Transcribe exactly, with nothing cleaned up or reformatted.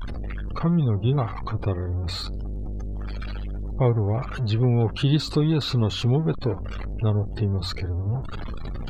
神の義が語られます。パウロは自分をキリストイエスのしもべと名乗っていますけれども、